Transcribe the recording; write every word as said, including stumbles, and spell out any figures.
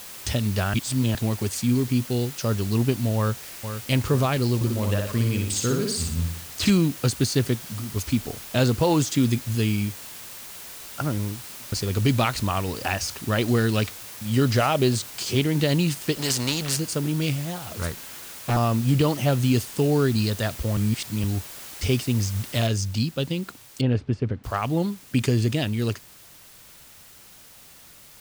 ten dimes. I can work with fewer people, charge a little bit more, and provide a little bit more of that premium service mm-hmm. to a specific group of people, as opposed to the, the I don't know, let's say like a big box model-esque, right? Where like your job is catering to any fitness needs that somebody may have. Right. Um, you don't have the authority at that point. You, you take things as deep, I think, in a specific problem, because again, you're like,